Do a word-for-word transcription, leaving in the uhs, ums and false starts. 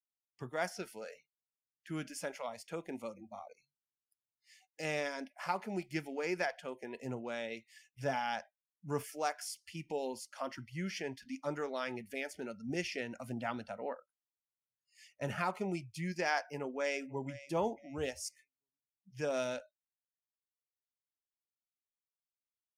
progressively to a decentralized token voting body? And how can we give away that token in a way that reflects people's contribution to the underlying advancement of the mission of endowment dot org? And how can we do that in a way where we don't risk the